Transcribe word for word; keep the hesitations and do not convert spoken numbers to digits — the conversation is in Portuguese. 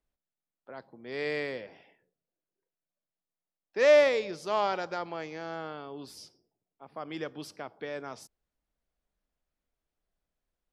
para comer. Três horas da manhã, os, a família Buscapé nasceu.